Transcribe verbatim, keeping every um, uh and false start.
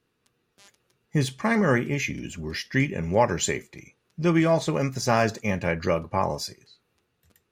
His primary issues were street and water safety, though he also emphasized anti-drug policies.